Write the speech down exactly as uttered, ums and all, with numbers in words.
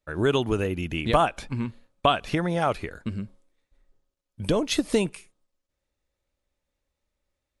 riddled with A D D. Yep. But, mm-hmm. but hear me out here. Mm-hmm. Don't you think